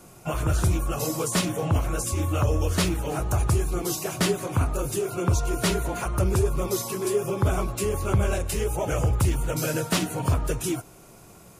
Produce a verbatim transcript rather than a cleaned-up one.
ما احنا خيف لا هو سيفهم، ما احنا سيف لا هو خيفهم، حتى حديثنا مش كحديثهم، حتى ضيفنا مش كيفهم، حتى مريضنا مش كمريضهم، ما هم كيفنا ما لا كيفهم، ما هم كيفنا ما لا كيفهم، حتى كيف